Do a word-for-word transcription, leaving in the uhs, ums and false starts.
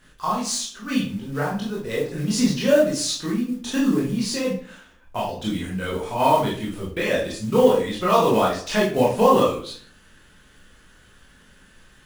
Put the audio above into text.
I screamed and ran to the bed, and Missus Jervis screamed too, and he said, "I'll do you no harm if you forbear this noise, but otherwise take what follows."